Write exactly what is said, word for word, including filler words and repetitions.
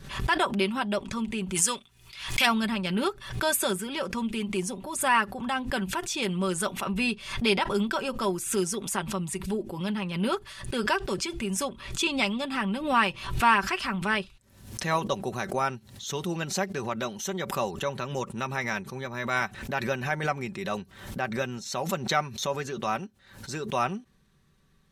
tác động đến hoạt động thông tin tín dụng. Theo Ngân hàng Nhà nước, cơ sở dữ liệu thông tin tín dụng quốc gia cũng đang cần phát triển mở rộng phạm vi để đáp ứng các yêu cầu sử dụng sản phẩm dịch vụ của Ngân hàng Nhà nước từ các tổ chức tín dụng, chi nhánh ngân hàng nước ngoài và khách hàng vay. Theo Tổng cục Hải quan, số thu ngân sách từ hoạt động xuất nhập khẩu trong tháng một năm hai nghìn không trăm hai mươi ba đạt gần hai mươi lăm nghìn tỷ đồng, đạt gần sáu phần trăm so với dự toán. Dự toán